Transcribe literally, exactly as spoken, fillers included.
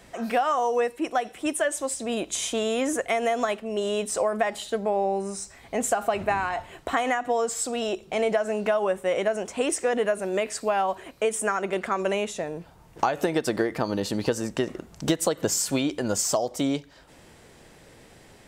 go with, like, pizza is supposed to be cheese and then like meats or vegetables and stuff like that. Pineapple is sweet and it doesn't go with it. It doesn't taste good, it doesn't mix well, it's not a good combination. I think it's a great combination because it gets like the sweet and the salty